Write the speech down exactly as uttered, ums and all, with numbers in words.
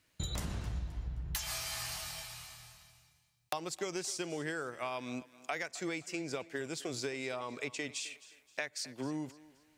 Um, let's go this symbol here. Um, I got two eighteens up here. This one's a um, H H X Groove